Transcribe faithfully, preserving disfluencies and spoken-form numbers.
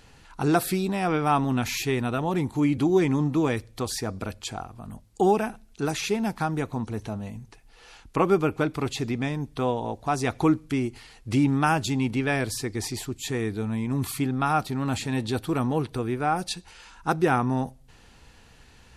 Alla fine avevamo una scena d'amore in cui i due in un duetto si abbracciavano. Ora la scena cambia completamente. Proprio per quel procedimento quasi a colpi di immagini diverse che si succedono in un filmato, in una sceneggiatura molto vivace, abbiamo